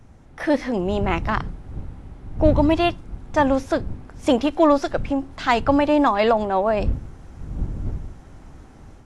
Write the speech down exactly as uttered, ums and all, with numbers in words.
คือถึงมีแม็กอะกูก็ไม่ได้จะรู้สึกสิ่งที่กูรู้สึกกับพี่ไทยก็ไม่ได้น้อยลงนะเว้ย